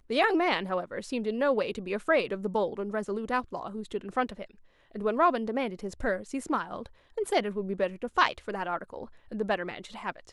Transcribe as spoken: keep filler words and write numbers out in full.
The young man, however, seemed in no way to be afraid of the bold and resolute outlaw who stood in front of him, and when Robin demanded his purse he smiled, and said it would be better to fight for that article, and the better man should have it.